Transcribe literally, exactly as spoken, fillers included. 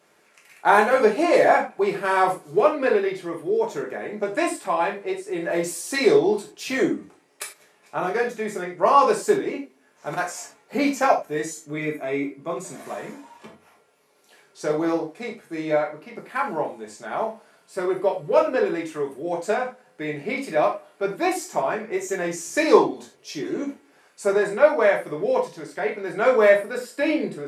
And over here we have one millilitre of water again, but this time it's in a sealed tube. And I'm going to do something rather silly, and that's heat up this with a Bunsen flame. So we'll keep the uh, we'll keep a camera on this now. So we've got one millilitre of water being heated up, but this time it's in a sealed tube. So there's nowhere for the water to escape and there's nowhere for the steam to escape.